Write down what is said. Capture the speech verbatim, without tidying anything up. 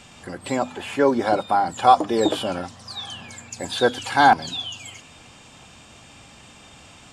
I'm going to attempt to show you how to find top dead center and set the timing